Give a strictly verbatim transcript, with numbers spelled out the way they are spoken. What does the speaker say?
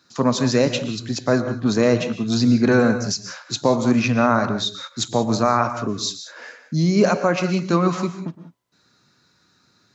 formações étnicas, dos principais grupos étnicos, dos imigrantes, dos povos originários, dos povos afros. E, a partir de então, eu fui